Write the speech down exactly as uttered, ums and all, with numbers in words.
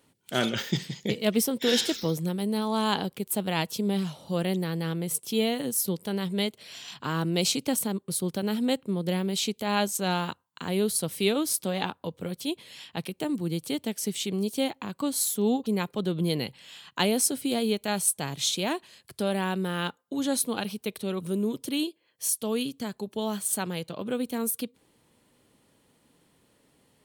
Áno. Ja by som tu ešte poznamenala, keď sa vrátime hore na námestie Sultan Ahmed a mešita Sultan Ahmed, modrá mešita s Ajou Sofiou stoja oproti a keď tam budete, tak si všimnite, ako sú napodobnené. Aja Sofia je tá staršia, ktorá má úžasnú architektúru. Vnútri stojí tá kupola sama, je to obrovitánsky